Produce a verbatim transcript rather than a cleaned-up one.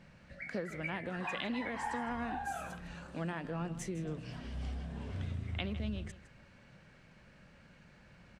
because we're not going to any restaurants. We're not going to anything except